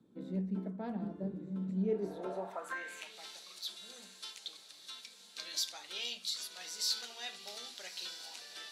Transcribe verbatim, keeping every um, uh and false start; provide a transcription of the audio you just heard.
A energia fica parada. Hoje em dia eles usam fazer esses apartamentos muito transparentes, mas isso não é bom para quem mora.